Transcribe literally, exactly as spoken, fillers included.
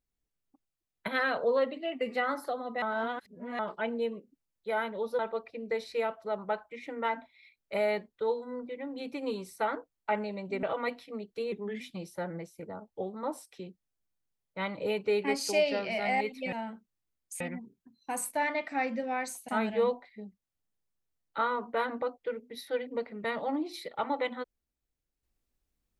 Ha, olabilir de Cansu ama ben Aa, annem yani o zaman bakayım da şey yaptılar. Bak düşün ben e, doğum günüm yedi Nisan annemin de ama kimlikte yirmi üç Nisan mesela. Olmaz ki. Yani Ha E-Devlet'te şey e, olacağını eğer zannetmiyorum. ya senin hastane kaydı var Ay sanırım. yok. Aa ben bak dur bir sorayım bakayım. Ben onu hiç ama ben